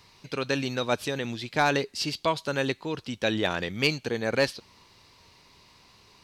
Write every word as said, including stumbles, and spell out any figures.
Il centro dell'innovazione musicale si sposta nelle corti italiane, mentre nel resto